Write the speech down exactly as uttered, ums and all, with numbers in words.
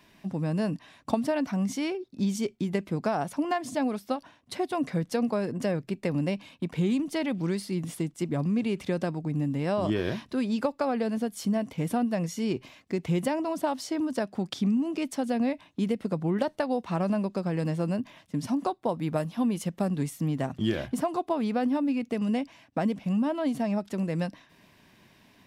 보면은 검찰은 당시 이, 이 대표가 성남시장으로서 최종 결정권자였기 때문에 이 배임죄를 물을 수 있을지 면밀히 들여다보고 있는데요. 예. 또 이것과 관련해서 지난 대선 당시 그 대장동 사업 실무자 고 김문기 처장을 이 대표가 몰랐다고 발언한 것과 관련해서는 지금 선거법 위반 혐의 재판도 있습니다. 예. 이 선거법 위반 혐의이기 때문에 만약 백만 원 이상이 확정되면